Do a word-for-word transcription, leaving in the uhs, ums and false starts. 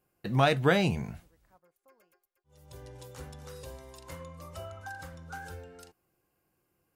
It might rain.